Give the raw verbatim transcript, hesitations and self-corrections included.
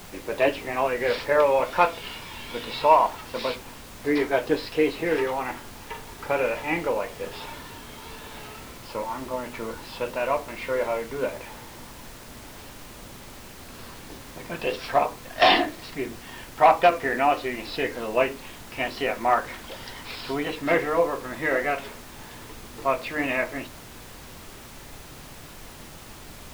But that you can only get a parallel cut with the saw. So, but here you've got this case here, you want to cut at an angle like this. So I'm going to set that up and show you how to do that. I got this prop, excuse me, propped up here now so you can see it because the light can't see that mark. So we just measure over from here. I got about three and a half inches.